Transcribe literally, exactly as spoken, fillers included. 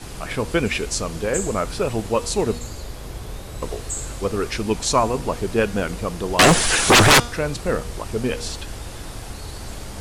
I shall finish it some day when I've settled what sort of whether it should look solid like a dead man come to life, or transparent like a mist.